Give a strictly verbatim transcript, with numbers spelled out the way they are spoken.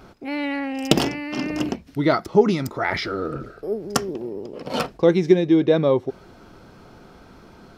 Mm. We got Podium Crasher. Ooh. Clarky's gonna do a demo for